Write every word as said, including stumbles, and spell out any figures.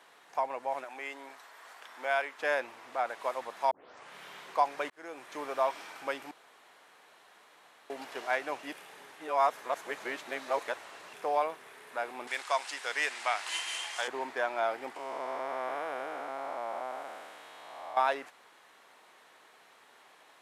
ทอมระบอบเนี่ยมีแมรี่เจนบ้านในก่อนอุปทอมกองใบเครื่องจูนดอกไม่ปุ่มจุดไอ้น้องฮิตที่ว่าลัสวิฟิชในเราเก็ตตัวแต่มันเป็นกองจีเตอร์เรียนบ้างไอ้รวมแต่งยมไป